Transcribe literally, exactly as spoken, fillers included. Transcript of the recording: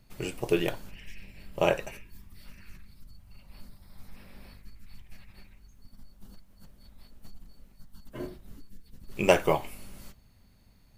Juste pour te dire. Ouais. D'accord.